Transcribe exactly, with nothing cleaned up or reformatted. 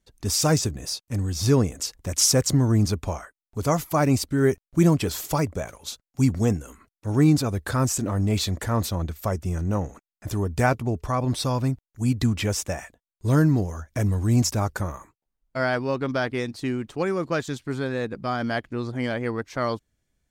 decisiveness, and resilience that sets Marines apart. With our fighting spirit, we don't just fight battles, we win them. Marines are the constant our nation counts on to fight the unknown. And through adaptable problem solving, we do just that. Learn more at marines dot com. All right, welcome back into twenty-one Questions presented by Mac Noodles. Hanging out here with Charles